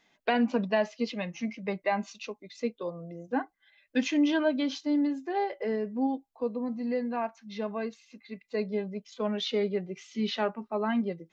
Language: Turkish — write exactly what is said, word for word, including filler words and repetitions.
Ben tabii ders geçemedim çünkü beklentisi çok yüksekti onun bizden. Üçüncü yıla geçtiğimizde e, bu kodlama dillerinde artık JavaScript'e girdik, sonra şeye girdik, C Sharp'a falan girdik.